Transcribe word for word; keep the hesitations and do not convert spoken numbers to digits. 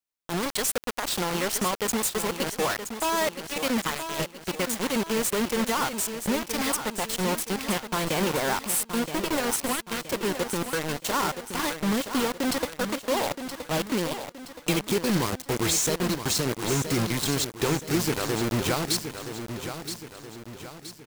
just the professional your small business was looking for. But you didn't hire me because you didn't use LinkedIn Jobs. LinkedIn has professionals you can't find anywhere else, including those who aren't actively looking for a new job, but might be open to the perfect role, like me. In a given month, over seventy percent of LinkedIn users don't visit other leading jobs.